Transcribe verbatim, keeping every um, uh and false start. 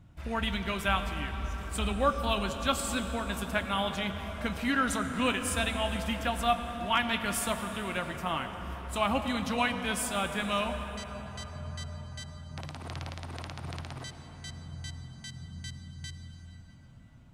before it even goes out to you. So the workflow is just as important as the technology. Computers are good at setting all these details up. Why make us suffer through it every time? So I hope you enjoyed this uh, demo.